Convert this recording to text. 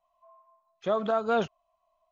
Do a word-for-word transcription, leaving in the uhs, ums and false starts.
ચૌદ ઓગસ્ટ